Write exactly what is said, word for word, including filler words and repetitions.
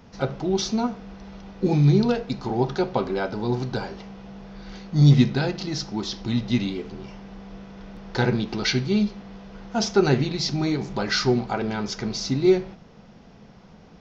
откусно, уныло и кротко поглядывал вдаль. Не видать ли сквозь пыль деревни? Кормить лошадей остановились мы в большом армянском селе